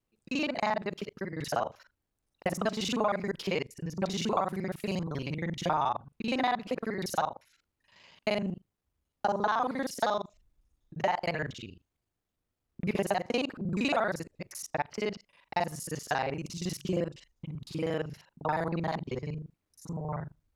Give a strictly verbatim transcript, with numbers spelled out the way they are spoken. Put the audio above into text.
Be an advocate for yourself as much as you are for your kids and as much as you are for your family and your job. Be an advocate for yourself and allow yourself that energy. Because I think we are expected as a society to just give and give. Why are we not giving some more?